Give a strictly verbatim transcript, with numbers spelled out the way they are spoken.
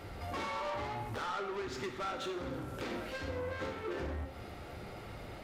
Dal whisky facile